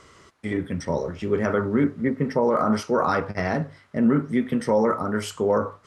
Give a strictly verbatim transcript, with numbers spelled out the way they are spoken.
view controllers. You would have a root view controller underscore iPad and root view controller underscore